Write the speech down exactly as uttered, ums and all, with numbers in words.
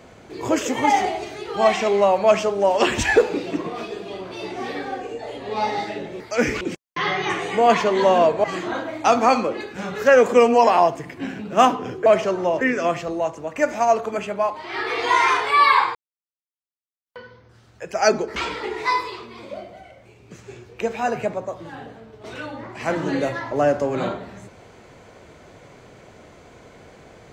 خشوا خشوا. ما شاء الله ما شاء الله ما شاء الله ما شاء الله. عم محمد تخيلوا كلهم ورا عاتق. ها ما شاء الله ما شاء الله تبارك. كيف حالكم يا شباب؟ تعقب. كيف حالك يا بطل؟ الحمد لله الله يطول عمرك.